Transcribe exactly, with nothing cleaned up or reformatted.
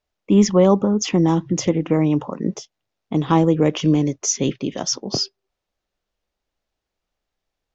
These whaleboats are now considered very important and highly regimented safety vessels.